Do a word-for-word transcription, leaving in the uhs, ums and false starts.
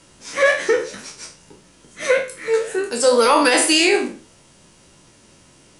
It's a little messy.